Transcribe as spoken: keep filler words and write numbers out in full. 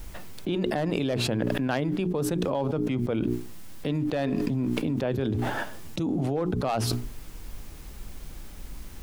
In an election, ninety percent of the people entitled to vote cast